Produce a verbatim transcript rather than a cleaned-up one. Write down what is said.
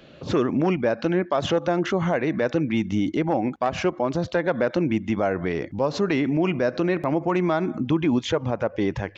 মূল বেতনের পাঁচ শতাংশ হারে বেতন বৃদ্ধি এবং পাঁচশো পঞ্চাশ টাকা বেতন বৃদ্ধি বাড়বে। বছরে মূল বেতনের সমপরিমাণ দুটি উৎসব ভাতা পেয়ে থাকে।